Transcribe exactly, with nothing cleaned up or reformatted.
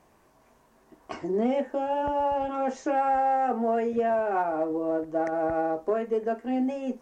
Нехороша моя вода, пойди до криниці.